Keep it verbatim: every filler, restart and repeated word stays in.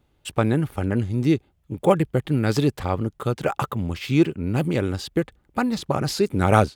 پننین فنڈن ہٕنٛد گۄڈٕ پیٹھٕ نظر تھاونہٕ خٲطرٕ اکھ مشیر نہٕ میلنس پیٹھ پننس پانس سۭتۍ ناراض۔